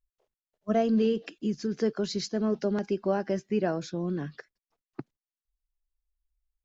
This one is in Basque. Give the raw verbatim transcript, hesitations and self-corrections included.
Oraindik itzultzeko sistema automatikoak ez dira oso onak.